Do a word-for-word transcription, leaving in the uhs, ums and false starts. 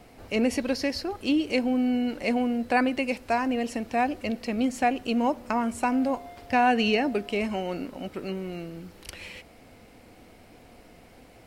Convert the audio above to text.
en ese proceso y es un, es un trámite que está a nivel central entre MinSal y M O B avanzando cada día porque es un, un, un